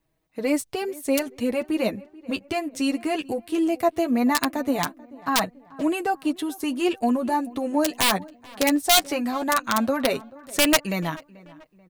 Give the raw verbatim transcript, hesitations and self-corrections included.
ᱨᱮᱥᱴᱮᱢ ᱥᱮᱞ therapy ᱨᱮᱱ ᱢᱤᱫᱴᱟᱝ ᱪᱤᱨᱜᱟᱹᱞ ᱩᱠᱤᱞ ᱞᱮᱠᱟᱛᱮ ᱢᱮᱱᱟᱜ ᱟᱠᱟᱫᱮᱭᱟ ᱟᱨ ᱩᱱᱤ ᱫᱚ ᱠᱤᱪᱷᱩ ᱥᱤᱜᱤᱞ ᱚᱱᱩᱫᱟᱱ ᱛᱩᱢᱟᱹᱞ ᱟᱨ ᱠᱮᱱᱥᱟᱨ ᱪᱮᱸᱜᱷᱟᱣᱱᱟ ᱟᱸᱫᱳᱲ ᱨᱮᱭ ᱥᱮᱞᱮᱫ ᱞᱮᱱᱟ ᱾